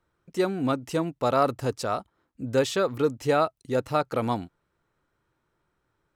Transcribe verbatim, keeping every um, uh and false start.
ಅಂತ್ಯಂ ಮಧ್ಯಂ ಪರಾರ್ಧ ಚ ದಶ ವೃದ್ಧ್ಯಾ ಯಥಾಕ್ರಮಮ್।